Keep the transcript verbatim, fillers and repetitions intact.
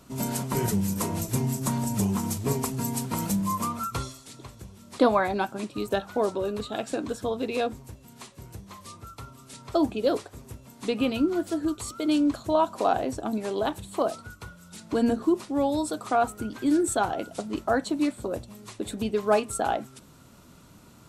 Don't worry, I'm not going to use that horrible English accent this whole video. Okie doke. Beginning with the hoop spinning clockwise on your left foot. When the hoop rolls across the inside of the arch of your foot, which will be the right side,